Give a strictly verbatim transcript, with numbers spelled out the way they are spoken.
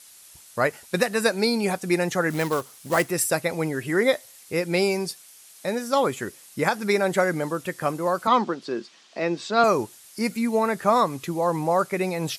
right? But that doesn't mean you have to be an Uncharted member right this second when you're hearing it. It means, and this is always true, you have to be an Uncharted member to come to our conferences. And so, if you want to come to our marketing and